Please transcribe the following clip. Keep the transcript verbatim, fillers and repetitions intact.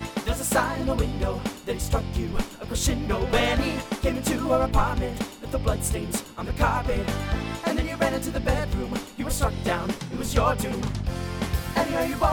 There's a sign in the window that he struck you a crescendo when he came into our apartment with the bloodstains on the carpet. And then you ran into the bedroom, you were struck down, it was your doom. Anyhow, you